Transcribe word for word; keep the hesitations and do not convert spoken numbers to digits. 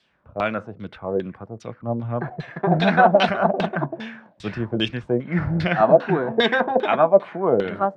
prahlen, dass ich mit Tari einen Podcast aufgenommen habe. So tief will ich nicht sinken. Aber cool. Aber war cool. Du warst